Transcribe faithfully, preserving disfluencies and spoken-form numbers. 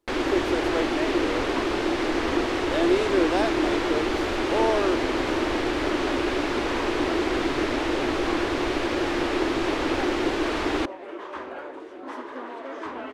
Fix this right negative. Then either that matrix or